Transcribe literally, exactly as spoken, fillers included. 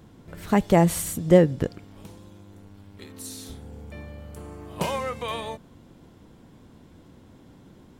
Fracas Dub.